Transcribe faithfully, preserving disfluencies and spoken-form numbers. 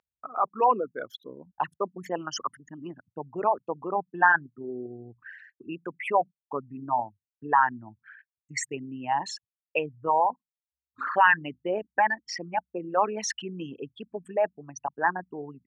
απλώνεται αυτό. Αυτό που θέλω να σου πω, το γκρο, το γκρο πλάν του, ή το πιο κοντινό πλάνο της ταινίας, εδώ χάνεται πέρα σε μια πελώρια σκηνή. Εκεί που βλέπουμε στα πλάνα του